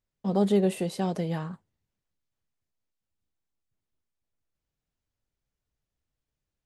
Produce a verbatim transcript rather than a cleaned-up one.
考到这个学校的呀。